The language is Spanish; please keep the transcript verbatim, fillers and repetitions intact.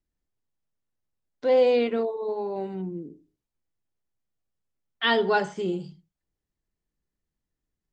pero mm, algo así.